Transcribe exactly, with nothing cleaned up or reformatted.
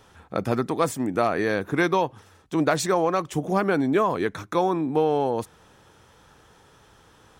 다들 똑같습니다. 예, 그래도 좀 날씨가 워낙 좋고 하면은요, 예, 가까운 뭐